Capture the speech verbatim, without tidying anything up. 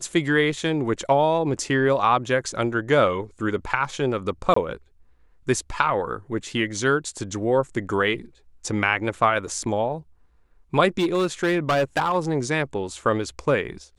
transfiguration which all material objects undergo through the passion of the poet, this power which he exerts to dwarf the great, to magnify the small, might be illustrated by a thousand examples from his plays.